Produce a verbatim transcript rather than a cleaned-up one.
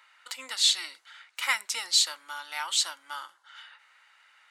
听的是看见什么聊什么。